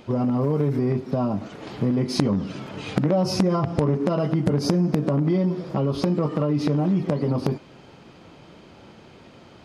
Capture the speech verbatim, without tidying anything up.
ganadores de esta elección. Gracias por estar aquí presente también a los centros tradicionalistas que nos están